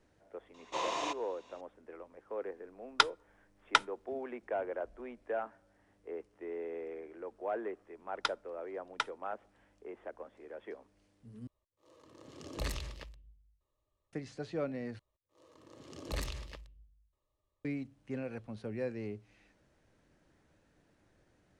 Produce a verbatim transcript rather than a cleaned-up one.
significativo, estamos entre los mejores del mundo, siendo pública, gratuita, este, lo cual este, marca todavía mucho más esa consideración. Felicitaciones. Hoy tiene la responsabilidad de